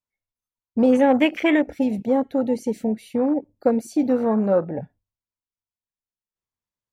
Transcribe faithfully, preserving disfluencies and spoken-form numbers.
Mais un décret le prive bientôt de ces fonctions, comme ci-devant nobles.